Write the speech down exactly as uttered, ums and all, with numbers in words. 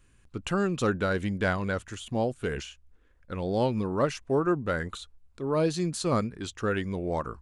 The terns are diving down after small fish, and along the rush border banks, the rising sun is treading the water.